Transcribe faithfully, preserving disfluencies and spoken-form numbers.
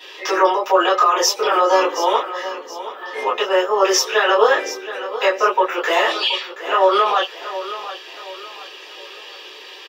இது ரொம்ப போடல, கால் ஸ்பூன் அளவு தான் இருக்கும். போட்ட பிறகு ஒரு ஸ்பூன் அளவு பெப்பர் போட்டிருக்கேன். ஒன்றும்